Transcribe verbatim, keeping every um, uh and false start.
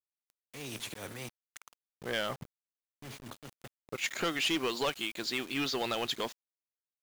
Age got me. Yeah. Which Kokushiba was lucky, because he, he was the one that went to go